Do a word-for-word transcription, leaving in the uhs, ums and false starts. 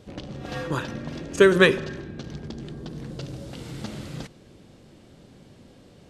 Come on, stay with me.